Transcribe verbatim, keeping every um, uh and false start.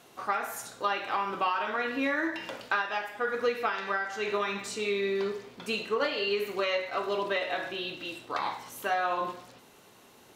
crust like on the bottom right here, uh, that's perfectly fine. We're actually going to deglaze with a little bit of the beef broth. So